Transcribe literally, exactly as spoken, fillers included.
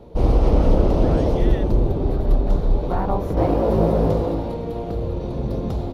Try again. Rattlesnake.